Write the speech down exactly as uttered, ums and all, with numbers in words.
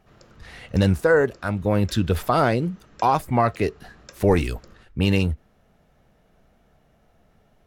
And then third, I'm going to define off market for you, meaning